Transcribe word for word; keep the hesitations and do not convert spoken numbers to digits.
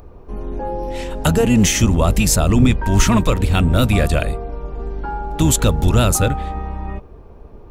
अगर इन शुरुआती सालों में पोषण पर ध्यान न दिया जाए तो उसका बुरा असर